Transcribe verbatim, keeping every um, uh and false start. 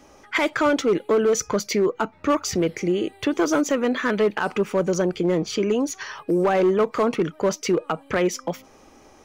Headcount will always cost you approximately two thousand seven hundred up to four thousand Kenyan shillings, while low count will cost you a price of